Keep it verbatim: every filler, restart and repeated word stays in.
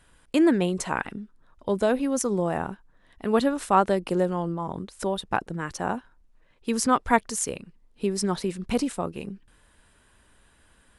In the meantime, although he was a lawyer, and whatever Father Gillenormand thought about the matter, he was not practicing, he was not even pettifogging.